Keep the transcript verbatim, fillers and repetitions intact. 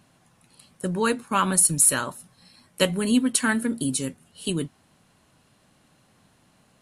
The boy promised himself that when he returned from Egypt he would